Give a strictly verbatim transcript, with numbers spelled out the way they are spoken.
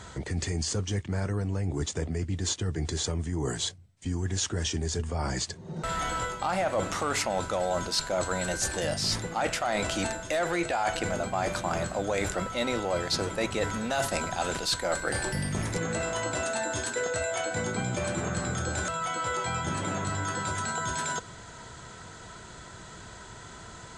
and contains subject matter and language that may be disturbing to some viewers. Viewer discretion is advised. I have a personal goal in Discovery, and it's this. I try and keep every document of my client away from any lawyer so that they get nothing out of Discovery.